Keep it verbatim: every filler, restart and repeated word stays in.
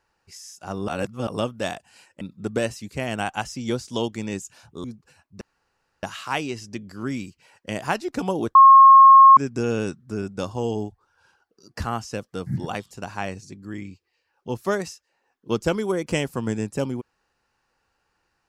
I love, I love that. And the best you can. I, I see your slogan is the, the highest degree. And how'd you come up with the, the the the whole concept of life to the highest degree? Well, first, well, tell me where it came from, and then tell me. What...